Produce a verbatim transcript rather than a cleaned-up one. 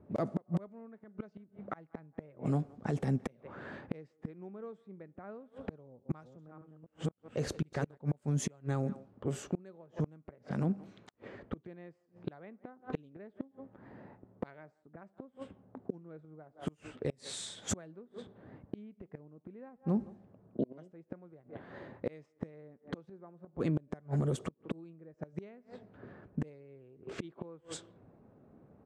Voy a poner un ejemplo así al tanteo, ¿no? Al tanteo. Este, números inventados, pero más o menos explicando cómo funciona un, pues, un negocio, una empresa, ¿no? Tú tienes la venta, el ingreso, pagas gastos, uno de esos gastos es sueldos y te queda una utilidad, ¿no? Hasta ahí estamos bien. Este, entonces vamos a inventar números. Tú, tú ingresas diez, de fijos